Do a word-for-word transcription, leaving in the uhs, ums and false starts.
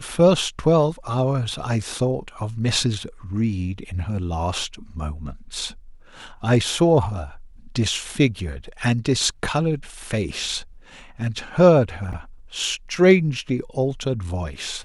first twelve hours I thought of Missus Reed in her last moments. I saw her disfigured and discoloured face, and heard her strangely altered voice,